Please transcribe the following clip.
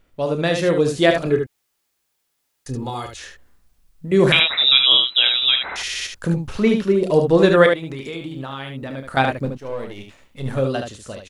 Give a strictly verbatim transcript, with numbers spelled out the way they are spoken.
while the measure was yet under in March. New Hampshire, completely obliterating the eighty-nine Democratic majority in her legislature.